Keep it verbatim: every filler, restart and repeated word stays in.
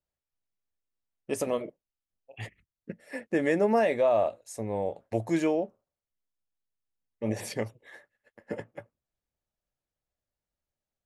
で、その、で、目の前が、その、牧場なんですよ。